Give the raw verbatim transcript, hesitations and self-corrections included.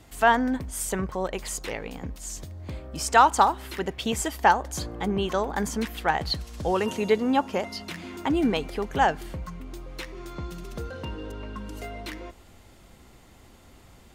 Fun, simple experience. You start off with a piece of felt, a needle and some thread, all included in your kit, and you make your glove.